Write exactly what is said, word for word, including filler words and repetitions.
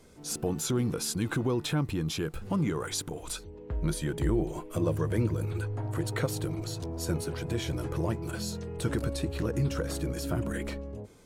Sponsoring the Snooker World Championship on Eurosport. Monsieur Dior, a lover of England, for its customs, sense of tradition and politeness, took a particular interest in this fabric.